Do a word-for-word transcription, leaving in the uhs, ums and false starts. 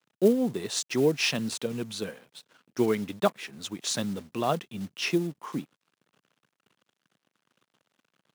All this George Shenstone observes, drawing deductions which send the blood in chill creep.